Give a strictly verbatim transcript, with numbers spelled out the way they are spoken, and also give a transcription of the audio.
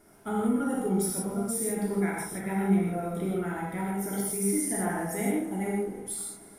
El nombre de punts que poden ser atorgats per cada membre del tribunal en cada exercici serà de zero a deu punts.